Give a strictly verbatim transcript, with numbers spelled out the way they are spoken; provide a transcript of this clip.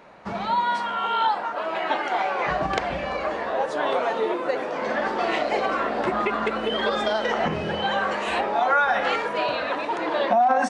That's for you, my dear. Thank you. What's that? All right. Uh,